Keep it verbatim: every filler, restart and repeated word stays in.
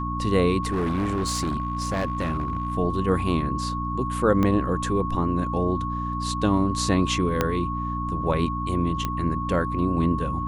today to her usual seat, sat down, folded her hands, looked for a minute or two upon the old stone sanctuary, the white image, and the darkening window.